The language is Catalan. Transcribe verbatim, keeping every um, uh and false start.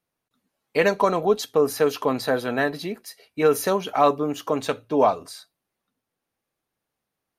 Eren coneguts pels seus concerts enèrgics i els seus àlbums conceptuals.